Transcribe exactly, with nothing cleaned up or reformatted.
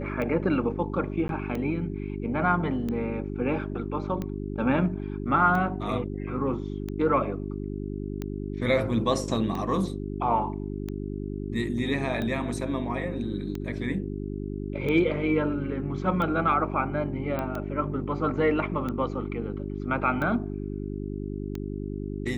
الحاجات اللي بفكر فيها حاليا ان انا اعمل آه، فراخ بالبصل، تمام، مع آه، اه رز. ايه رأيك؟ فراخ بالبصل مع رز. اه. دي, دي ليها ليها مسمى معين الاكله دي؟ هي هي المسمى اللي انا اعرفه عنها ان هي فراخ بالبصل، زي اللحمة بالبصل كده. ده سمعت عنها؟